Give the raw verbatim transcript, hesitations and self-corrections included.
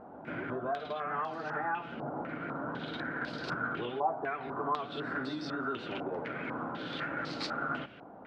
We've had about an hour and a half. A little luck, that one come off just as easy as this one did.